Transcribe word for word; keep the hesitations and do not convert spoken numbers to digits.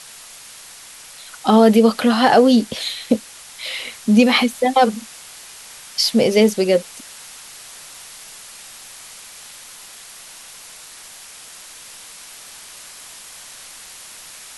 اه دي بكرهها قوي. دي بحسها اشمئزاز بجد.